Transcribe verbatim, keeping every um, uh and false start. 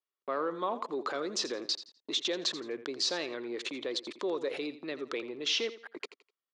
By a remarkable coincidence, this gentleman had been saying only a few days before that he had never been in a shipwreck.